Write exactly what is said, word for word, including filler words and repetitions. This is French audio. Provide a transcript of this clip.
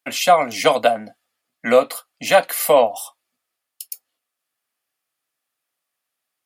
Charles Jordan, l'autre Jacques Faure.